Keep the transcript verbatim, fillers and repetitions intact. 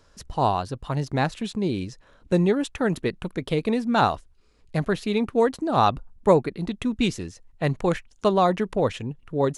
His paws upon his master's knees, the nearest turnspit took the cake in his mouth, and proceeding towards Nob, broke it into two pieces, and pushed the larger portion towards